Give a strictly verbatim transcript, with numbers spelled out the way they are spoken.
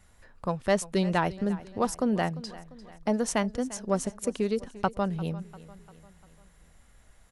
confessed the indictment, was condemned, and the sentence was executed upon him.